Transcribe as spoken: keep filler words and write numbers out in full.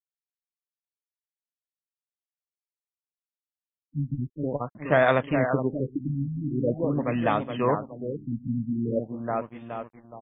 Cioè, alla fine, dopo questo villaggio,